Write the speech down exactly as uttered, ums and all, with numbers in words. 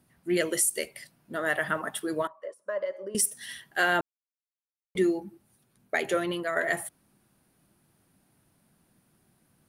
realistic, no matter how much we want this. But at least um, do by joining our efforts.